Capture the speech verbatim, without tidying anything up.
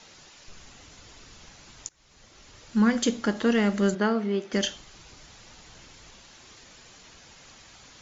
мальчик который обуздал ветер